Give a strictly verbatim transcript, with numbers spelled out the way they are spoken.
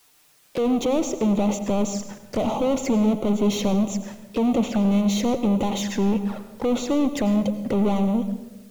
Angels investors that hold senior positions in the financial industry also joined the run.